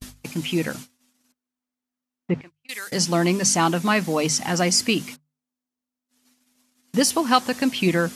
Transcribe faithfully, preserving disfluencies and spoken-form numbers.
the computer. The computer is learning the sound of my voice as I speak. This will help the computer